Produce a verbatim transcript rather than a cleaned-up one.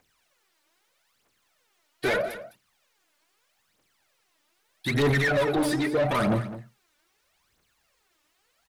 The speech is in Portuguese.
Certo. Que deveria não conseguir comprar, né?